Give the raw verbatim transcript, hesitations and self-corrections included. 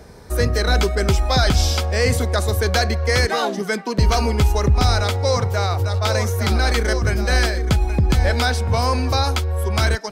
Ser enterrado pelos pais, é isso que a sociedade quer. Juventude, vamos nos formar, acorda, para ensinar e repreender. É mais bomba, sumária.